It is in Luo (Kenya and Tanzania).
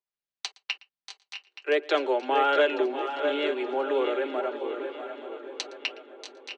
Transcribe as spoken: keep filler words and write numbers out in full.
Rectangle mara lu, ye wi moluorore marambulu.